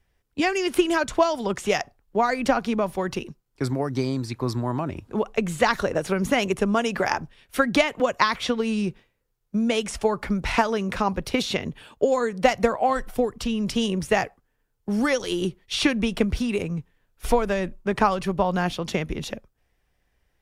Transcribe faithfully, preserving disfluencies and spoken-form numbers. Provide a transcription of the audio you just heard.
You haven't even seen how twelve looks yet. Why are you talking about fourteen? Because more games equals more money. Well, exactly. That's what I'm saying. It's a money grab. Forget what actually makes for compelling competition, or that there aren't fourteen teams that really should be competing for the, the college football national championship.